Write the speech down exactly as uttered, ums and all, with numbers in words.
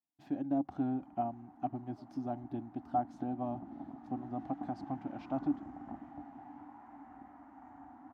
für Ende April, ähm, aber mir sozusagen den Betrag selber von unserem Podcast-Konto erstattet.